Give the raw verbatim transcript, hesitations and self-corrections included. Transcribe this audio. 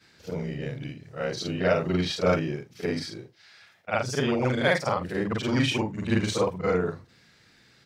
feeling again, do you? Right? So you got to really study it, face it. Not to say you'll win the next time you face it, but at least you'll, you'll give yourself a better